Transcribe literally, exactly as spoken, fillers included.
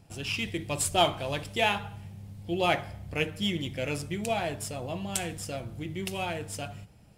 защиты, подставка локтя, кулак противника разбивается, ломается, выбивается.